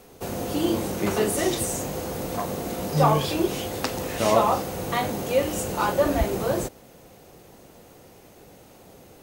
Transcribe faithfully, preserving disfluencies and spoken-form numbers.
He visits, talking shop and gives other members